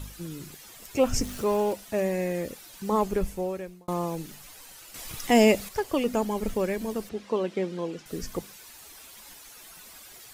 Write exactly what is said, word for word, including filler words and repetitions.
κλασικό ε, μαύρο φόρεμα, ε, τα κολλητά μαύρα φορέματα που κολακεύουν όλες τις κοπές.